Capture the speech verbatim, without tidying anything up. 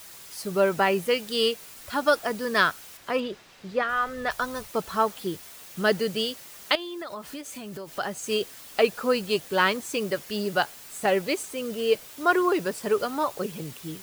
ꯁꯨꯄꯔꯚꯥꯏꯖꯔꯒꯤ ꯊꯕꯛ ꯑꯗꯨꯅ ꯑꯩ ꯌꯥꯝꯅ ꯑꯉꯛꯄ ꯐꯥꯎꯈꯤ ꯃꯗꯨꯗꯤ ꯑꯩꯅ ꯑꯣꯐꯤꯁ ꯁꯦꯡꯗꯣꯛꯄ ꯑꯁꯤ ꯑꯩꯈꯣꯏꯒꯤ ꯀ꯭ꯂꯥꯏꯟꯠꯁꯤꯡꯗ ꯄꯤꯕ ꯁꯔꯕꯤꯁꯁꯤꯡꯒꯤ ꯃꯔꯨꯑꯣꯏꯕ ꯁꯔꯨꯛ ꯑꯃ ꯑꯣꯏꯍꯟꯈꯤ꯫